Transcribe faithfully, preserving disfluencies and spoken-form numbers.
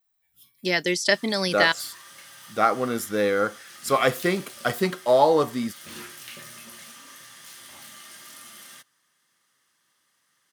Yeah, there's definitely That's, that. That one is there. So I think I think all of these